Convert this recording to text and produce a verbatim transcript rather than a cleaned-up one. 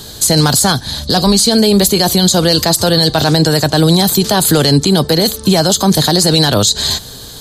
En Marçà, la Comisión de Investigación sobre el Castor en el Parlamento de Cataluña cita a Florentino Pérez y a dos concejales de Vinaròs.